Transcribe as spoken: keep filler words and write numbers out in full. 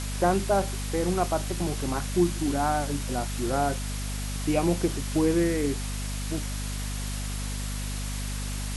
cantas ver una parte como que más cultural de la ciudad, digamos que tú puedes